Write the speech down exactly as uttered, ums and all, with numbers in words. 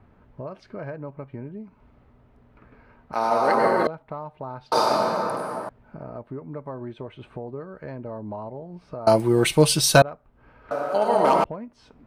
Well, let's go ahead and open up Unity. Uh, right where we left off last time, uh, if we opened up our resources folder and our models, uh, we were supposed to set up all of our mount points